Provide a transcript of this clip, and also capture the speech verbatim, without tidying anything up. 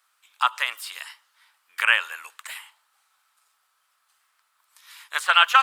Atenție! Grele lupte. Însă în această